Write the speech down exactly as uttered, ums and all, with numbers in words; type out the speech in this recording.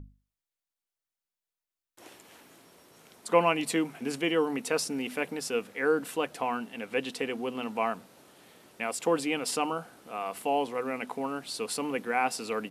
What's going on YouTube? In this video we're going to be testing the effectiveness of arid flecktarn in a vegetated woodland environment. Now it's towards the end of summer, uh, fall is right around the corner, so some of the grass is already